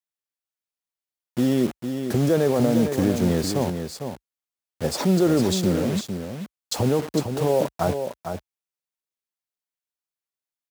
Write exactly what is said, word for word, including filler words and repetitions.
이, 이 금전에 관한 규례 중에서 네, 삼 절을 보시면 저녁부터 아,